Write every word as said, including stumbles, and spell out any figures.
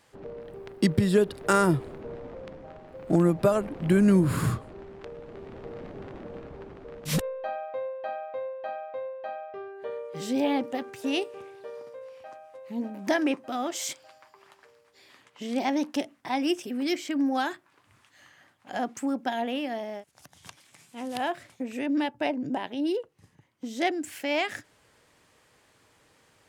Épisode un. On ne parle de nous. J'ai un papier dans mes poches. J'ai avec Alice qui est venue chez moi euh, pour parler. Euh. Alors, je m'appelle Marie. J'aime faire